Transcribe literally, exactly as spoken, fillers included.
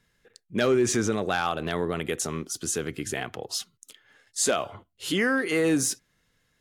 no, this isn't allowed. And then we're going to get some specific examples. So here is